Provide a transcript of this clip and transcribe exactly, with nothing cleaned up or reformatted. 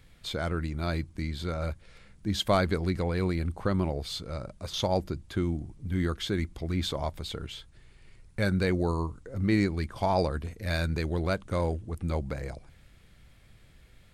Saturday night, these uh, these five illegal alien criminals uh, assaulted two New York City police officers, and they were immediately collared, and they were let go with no bail.